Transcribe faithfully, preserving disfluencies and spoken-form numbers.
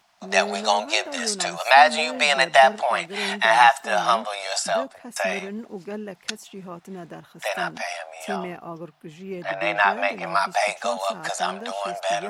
that we're going to give this to. Imagine you being at that point and have to humble yourself and say, they're not paying me, yo. And they're not making my pay go up because I'm doing better.